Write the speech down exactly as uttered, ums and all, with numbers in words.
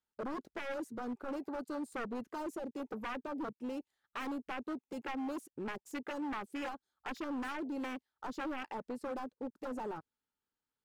Ruth powers बंदखणीत वचून सोबीतकाय सर्तीत वांटो घेतली आनी तातूंत तिका मिस मॅक्सिकन माफिया अशें नांव दिलें अशें ह्या एपिसोडांत उक्तें जालां.